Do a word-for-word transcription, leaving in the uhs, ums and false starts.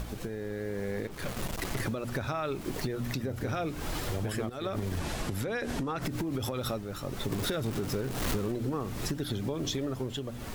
את קבלת קהל, קליטת קהל, וכן הלאה, ומה הטיפול בכל אחד ואחד. עכשיו, נתחיל לעשות את זה, זה לא נגמר. עשיתי חשבון שאם אנחנו נמשיך